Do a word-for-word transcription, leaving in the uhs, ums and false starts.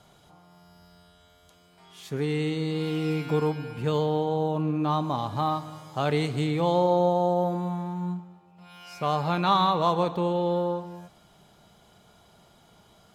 ಶ್ರೀ ಗುರುಭ್ಯೋ ನಮಃ. ಹರಿ ಓಂ. ಸಹನಾವವತು.